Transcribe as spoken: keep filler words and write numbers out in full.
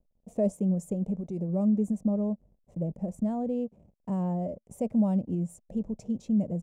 The first thing was seeing people do the wrong business model for their personality. Uh, second one is people teaching that there's